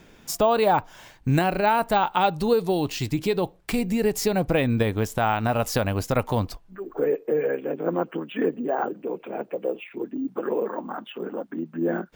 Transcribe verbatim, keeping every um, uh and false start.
Storia narrata a due voci. Ti chiedo che direzione prende questa narrazione, questo racconto? Dunque, eh, la drammaturgia di Aldo, tratta dal suo libro Il romanzo della Bibbia,